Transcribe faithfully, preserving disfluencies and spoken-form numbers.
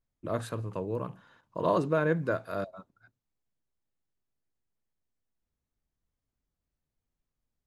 الأكثر تطورا. خلاص بقى نبدأ. آه،